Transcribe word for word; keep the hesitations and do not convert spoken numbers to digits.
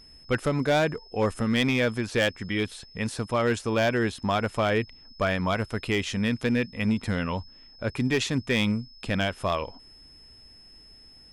but from God or from any of his attributes, insofar as the latter is modified by a modification infinite and eternal, a conditioned thing cannot follow.